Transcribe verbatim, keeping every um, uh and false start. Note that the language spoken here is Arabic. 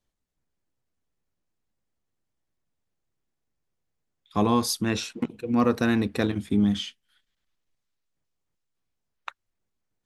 خلاص ماشي، ممكن مرة تانية نتكلم فيه، ماشي.